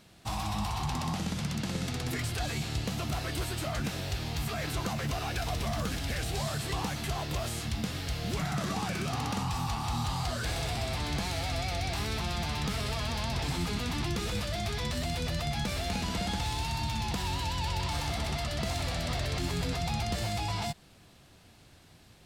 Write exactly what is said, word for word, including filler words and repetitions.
Think steady, the map may twist and turn. Flames around me but I never burn. His words my compass, where I learn.